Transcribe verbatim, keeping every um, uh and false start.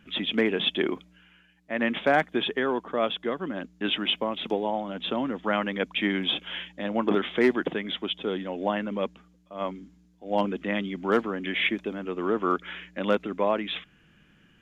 he's made us do. And in fact, this Arrow Cross government is responsible all on its own of rounding up Jews. And one of their favorite things was to, you know, line them up um, along the Danube River and just shoot them into the river and let their bodies